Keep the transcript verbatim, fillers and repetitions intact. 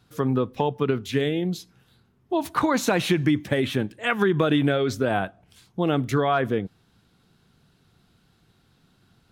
from the pulpit of James? Well, of course I should be patient. Everybody knows that when I'm driving.